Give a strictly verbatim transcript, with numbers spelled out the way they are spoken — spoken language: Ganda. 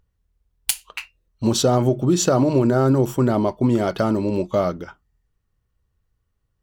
musanvu kubisaamu munaana ofuna amakumi ataano mu mukaaga.